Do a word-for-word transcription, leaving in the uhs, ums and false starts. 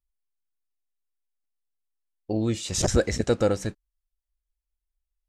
Uy, ese, ese Totoro se...